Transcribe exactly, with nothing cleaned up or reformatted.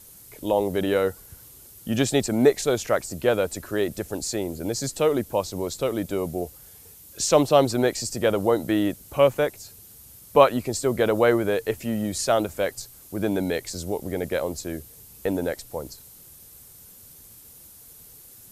long video. You just need to mix those tracks together to create different scenes. And this is totally possible, it's totally doable. Sometimes the mixes together won't be perfect, but you can still get away with it if you use sound effects within the mix, is what we're going to get onto in the next point.